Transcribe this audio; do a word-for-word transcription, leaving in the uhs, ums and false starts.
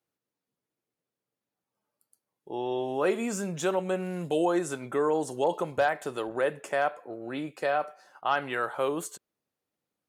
Ladies and gentlemen, boys and girls, welcome back to the Red Cap Recap. I'm your host,